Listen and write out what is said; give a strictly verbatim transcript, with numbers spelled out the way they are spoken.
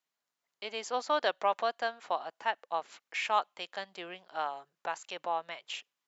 It is also the proper term for a type of shot taken during a basketball match